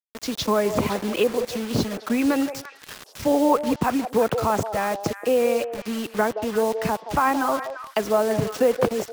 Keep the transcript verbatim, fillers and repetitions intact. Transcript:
Choice have been able to reach an agreement for the public broadcaster to air the Rugby World Cup final as well as the third place